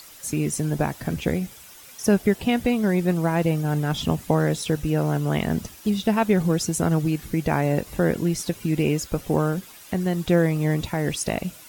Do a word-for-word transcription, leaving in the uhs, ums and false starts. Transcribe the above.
in the backcountry. So if you're camping or even riding on national forest or B L M land, you should have your horses on a weed-free diet for at least a few days before and then during your entire stay.